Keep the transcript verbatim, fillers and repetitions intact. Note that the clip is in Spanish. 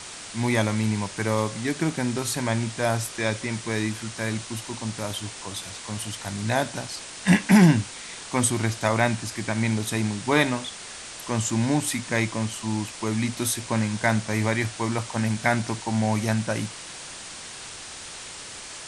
muy a lo mínimo, pero yo creo que en dos semanitas te da tiempo de disfrutar el Cusco con todas sus cosas, con sus caminatas, con sus restaurantes, que también los hay muy buenos, con su música y con sus pueblitos con encanto. Hay varios pueblos con encanto como Ollantaytambo.